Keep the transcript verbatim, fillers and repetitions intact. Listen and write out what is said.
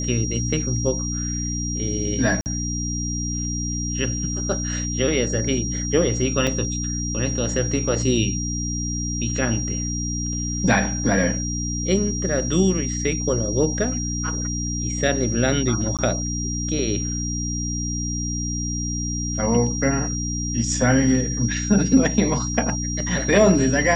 que despeje un poco. Eh, Claro. yo, yo voy a salir, yo voy a seguir con estos, con estos acertijos así picantes. Dale, dale, a ver. Entra duro y seco a la boca y sale blando y mojado. ¿Qué? La boca y sale. No hay moja. ¿De dónde saca?